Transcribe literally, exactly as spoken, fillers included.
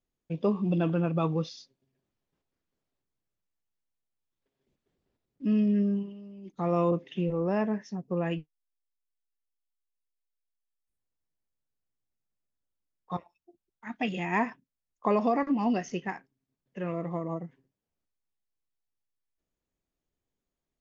Itu benar-benar bagus. Hmm, kalau thriller satu lagi, oh, apa ya? Kalau horor mau nggak sih Kak? Thriller horor.